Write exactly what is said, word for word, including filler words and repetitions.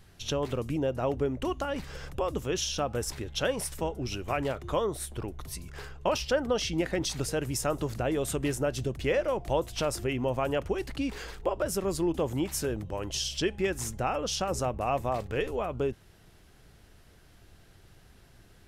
Jeszcze odrobinę dałbym tutaj, podwyższa bezpieczeństwo używania konstrukcji. Oszczędność i niechęć do serwisantów daje o sobie znać dopiero podczas wyjmowania płytki, bo bez rozlutownicy bądź szczypiec dalsza zabawa byłaby